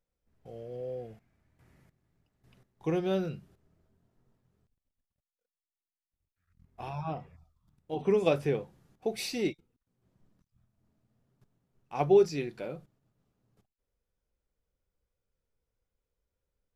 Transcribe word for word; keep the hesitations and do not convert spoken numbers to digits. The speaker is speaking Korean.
오. 그러면 아, 어 그런 것 같아요. 혹시 아버지일까요?